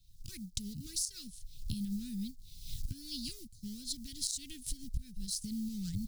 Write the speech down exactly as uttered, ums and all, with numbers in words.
I'd do it myself, in a moment, only your claws are better suited for the purpose than mine.